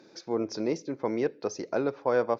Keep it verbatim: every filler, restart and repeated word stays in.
wurden zunächst informiert, dass sie alle Feuerwaffen